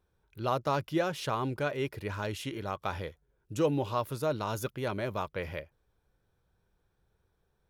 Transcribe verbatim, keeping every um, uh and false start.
لاطاکیہ شام کا ایک رہائشی علاقہ ہے جو محافظہ لاذقیہ میں واقع ہے۔